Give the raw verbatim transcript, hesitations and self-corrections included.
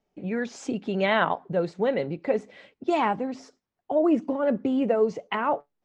you're seeking out those women because, yeah, there's always going to be those outliers.